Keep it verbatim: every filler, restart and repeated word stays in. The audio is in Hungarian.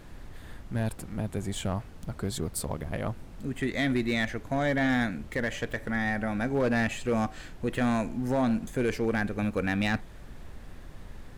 mert, mert ez is a, a közjót szolgálja. Úgyhogy Nvidiások hajrá, keressetek rá erre a megoldásra, hogyha van fölös órátok, amikor nem ját.